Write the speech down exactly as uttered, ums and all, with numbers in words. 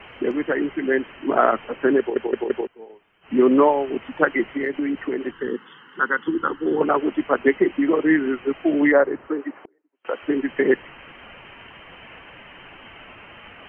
which are implement uh, sustainable. You know, which target here doing twenty thirty. Like I told you, now which per decade, you know, we are at twenty twenty, twenty thirty.